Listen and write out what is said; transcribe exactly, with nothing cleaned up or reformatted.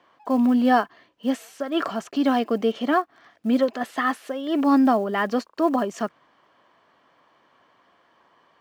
को मूल्य यसरी खस्किरहेको देखेर मेरो त सासै बन्द होला जस्तो भइसक्यो।